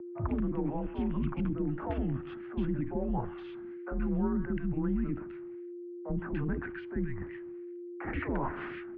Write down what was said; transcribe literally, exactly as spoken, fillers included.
konden de wasmachines konden build tunnels through these bombers, and the world didn't believe it until the next big kick-off